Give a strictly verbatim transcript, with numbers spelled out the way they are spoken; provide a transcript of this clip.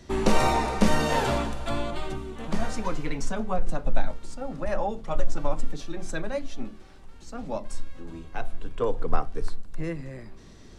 See what you're getting so worked up about. So we're all products of artificial insemination. So what? Do we have to talk about this? Here, here.